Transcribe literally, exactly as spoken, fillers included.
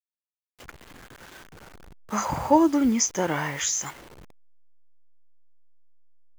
Походу не стараешься.